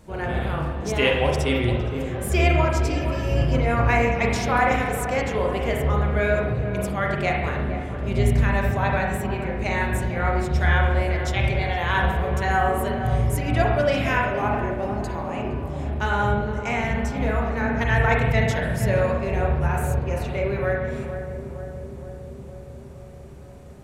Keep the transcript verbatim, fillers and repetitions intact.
When I'm at home. Stay yeah. and watch T V. Stay and watch T V. You know, I, I try to have a schedule because on the road, it's hard to get one. You just kind of fly by the seat of your pants and you're always traveling and checking in and out of hotels. And so you don't really have a lot of your own time. Um, and, you know, and I, and I like adventure. So, you know, last, yesterday we were